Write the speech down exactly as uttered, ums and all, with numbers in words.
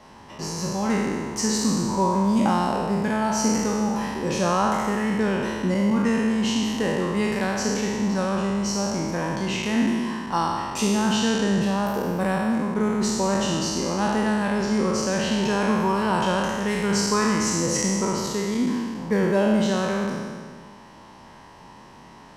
zvolit cestu duchovní a vybrala si k tomu řád, který byl nejmodernější v té době, krátce předtím založený svatým Františkem, a přinášel ten řád mravní obrodu společnosti. Ona teda na rozdíl od starších řádů volila řád, který byl spojený s městským prostředím, byl velmi žádoucí.